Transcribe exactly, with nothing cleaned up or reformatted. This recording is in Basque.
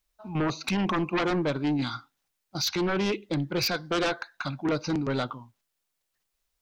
mozkin kontuaren berdina, azken hori enpresak berak kalkulatzen duelako.